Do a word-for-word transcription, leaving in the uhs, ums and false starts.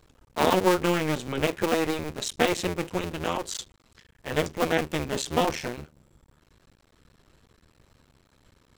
All we're doing is manipulating the space in between the notes and implementing this motion